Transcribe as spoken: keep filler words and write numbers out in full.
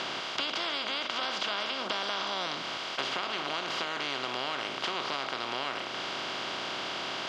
Peter Idiot was driving Bella home. It's probably one thirty in the morning, two o'clock in the morning.